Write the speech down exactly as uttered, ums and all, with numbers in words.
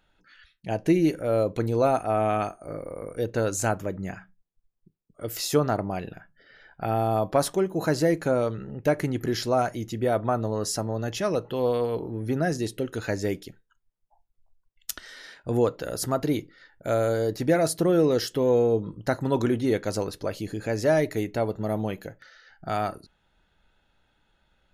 А ты э, поняла а, э, это за два дня. Все нормально. А, поскольку хозяйка так и не пришла и тебя обманывала с самого начала, то вина здесь только хозяйки. Вот, смотри, э, тебя расстроило, что так много людей оказалось плохих, и хозяйка, и та вот маромойка. А,